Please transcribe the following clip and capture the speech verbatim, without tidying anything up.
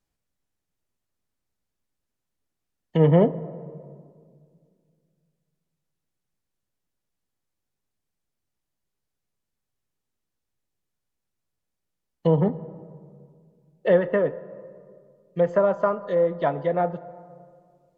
Hı hı. Hı hı. Evet, evet. Mesela sen e, yani genelde